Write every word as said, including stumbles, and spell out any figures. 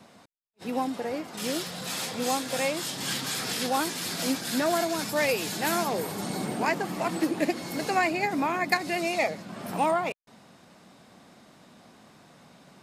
You want brave? You? You want brave? You want? No, I don't want brave. No. Why the fuck do they? Look at my hair, Ma. I got good hair. I'm all right.